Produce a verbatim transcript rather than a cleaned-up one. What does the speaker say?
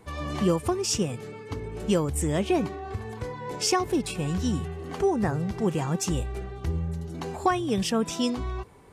有风险，有责任，消费权益不能不了解。欢迎收听